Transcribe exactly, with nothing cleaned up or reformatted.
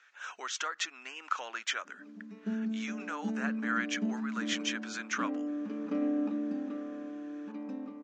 or start to name-call each other, you know that marriage or relationship is in trouble.